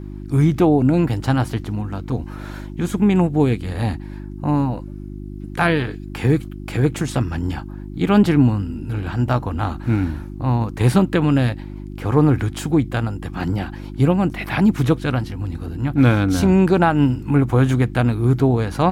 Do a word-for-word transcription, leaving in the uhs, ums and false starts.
의도는 괜찮았을지 몰라도 유승민 후보에게 어, 딸 계획, 계획 출산 맞냐 이런 질문을 한다거나 음. 어, 대선 때문에 결혼을 늦추고 있다는데 맞냐 이런 건 대단히 부적절한 질문이거든요. 네네. 친근함을 보여주겠다는 의도에서